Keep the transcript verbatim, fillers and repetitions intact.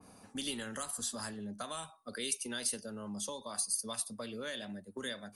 Milline on rahvusvaheline tava, aga Eesti naised on oma sookaaslaste vastu palju õelamad ja kurjemad.